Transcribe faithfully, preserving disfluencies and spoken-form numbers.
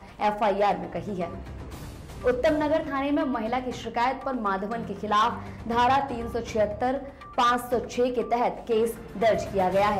F I R में कही है। उत्तम नगर थाने में महिला की शिकायत पर माधवन के खिलाफ धारा तीन सौ छिहत्तर पाँच सौ छह के तहत केस दर्ज किया गया है।